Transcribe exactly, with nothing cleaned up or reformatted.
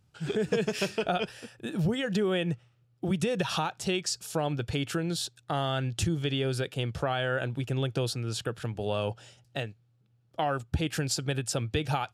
uh, we are doing, we did hot takes from the patrons on two videos that came prior, and we can link those in the description below. And our patrons submitted some big hot